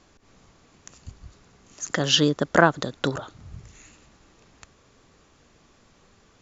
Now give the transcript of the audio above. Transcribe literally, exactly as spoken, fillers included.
скажи это правда дура